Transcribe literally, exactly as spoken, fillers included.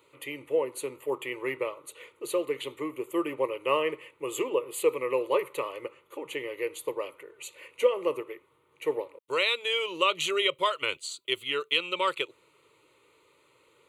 eighteen points and fourteen rebounds. The Celtics improved to thirty-one and nine. Missoula is seven and oh lifetime, coaching against the Raptors. John Leatherby, Toronto. Brand new luxury apartments, if you're in the market.